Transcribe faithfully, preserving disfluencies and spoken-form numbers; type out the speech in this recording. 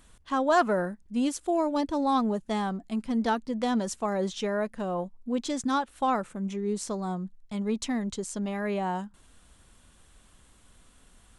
However, these four went along with them and conducted them as far as Jericho, which is not far from Jerusalem, and returned to Samaria.